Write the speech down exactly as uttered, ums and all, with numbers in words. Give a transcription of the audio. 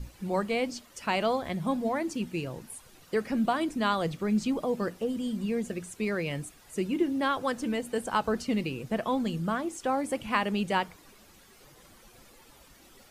mortgage, title, and home warranty fields. Their combined knowledge brings you over eighty years of experience, so you do not want to miss this opportunity that only my stars academy dot com